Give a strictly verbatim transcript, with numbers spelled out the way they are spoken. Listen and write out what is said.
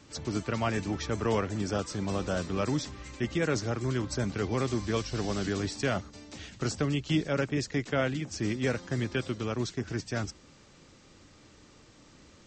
Затрымалі двух сяброў арганізацыі «Маладая Беларусь», якія разгарнулі ў цэнтры гораду бел-чырвона-белы сцяг. Прадстаўнікі Еўрапейскай кааліцыі і аргкамітэту беларускай хрысціянскай